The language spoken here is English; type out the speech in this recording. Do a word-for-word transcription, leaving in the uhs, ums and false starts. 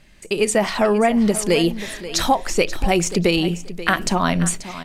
It is a horrendously toxic place to be at times.